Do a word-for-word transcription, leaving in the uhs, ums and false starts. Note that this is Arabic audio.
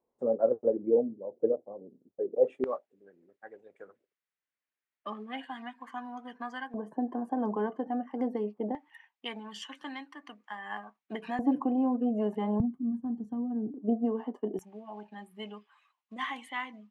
مثلًا أغلب اليوم أو كده، فما يبقاش في وقت ل لحاجة زي كده. والله فاهماك وفاهمة وجهة نظرك، بس أنت مثلًا لو جرّبت تعمل حاجة زي كده، يعني مش شرط إن أنت تبقى بتنزّل كل يوم videos، يعني ممكن مثلًا تصوّر فيديو واحد في الأسبوع وتنزّله، ده هيساعد